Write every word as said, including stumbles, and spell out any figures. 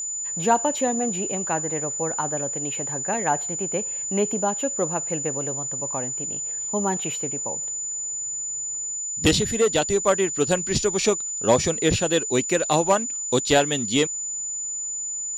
JaPa chairman G M কাদেরের ওপর আদালতের নিষেধাজ্ঞা রাজনীতিতে নেতিবাচক প্রভাব ফেলবে বলে মন্তব্য করেন তিনি। হুমায়ুন চিশতির রিপোর্ট। দেশে ফিরে জাতীয় পার্টির প্রধান পৃষ্ঠপোষক রওশন এরশাদের ঐক্যের আহ্বান ও চেয়ারম্যান জি এম